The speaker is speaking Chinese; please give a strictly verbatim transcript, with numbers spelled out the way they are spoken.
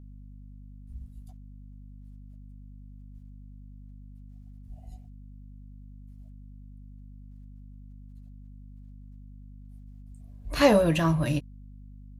他也会有这样回应。